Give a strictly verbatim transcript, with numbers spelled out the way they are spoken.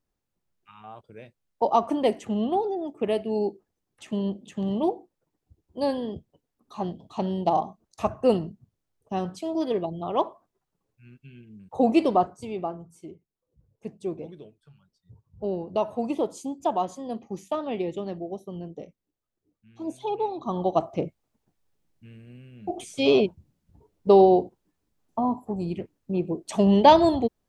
아, 그래? 어, 아, 근데 종로는 그래도 종, 종로는 간, 간다. 가끔. 그냥 친구들 만나러? 음, 음. 거기도 맛집이 많지. 그쪽에. 거기도 엄청 많지. 어, 나 거기서 진짜 맛있는 보쌈을 예전에 먹었었는데. 한 세 번 음, 간 것 같아. 음, 좋다. 혹시 너, 아, 거기 이름이 뭐, 정다문